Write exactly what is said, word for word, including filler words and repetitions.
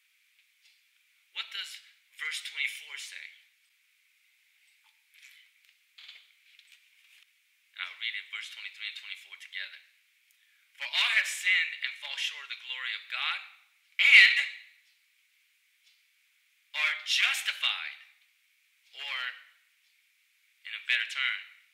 What does verse twenty-four say? I'll read it, verse twenty-three and twenty-four together. For all have sinned and fall short of the glory of God, and are justified, or in a better term,